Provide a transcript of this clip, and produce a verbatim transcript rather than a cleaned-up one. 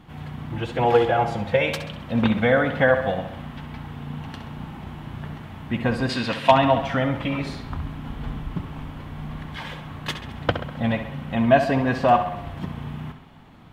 I'm just going to lay down some tape and be very careful, because this is a final trim piece, and, it, and messing this up